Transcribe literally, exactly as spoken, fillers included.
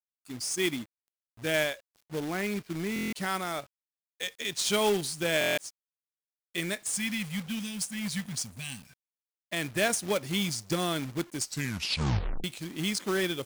city that the lane to me kind of, it shows that in that city, if you do those things, you can survive. And that's what he's done with this team. He, he's created a